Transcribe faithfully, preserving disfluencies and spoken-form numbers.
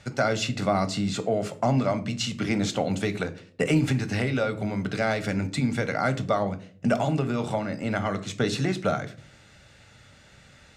thuissituaties of andere ambities beginnen te ontwikkelen. De een vindt het heel leuk om een bedrijf en een team verder uit te bouwen en de ander wil gewoon een inhoudelijke specialist blijven.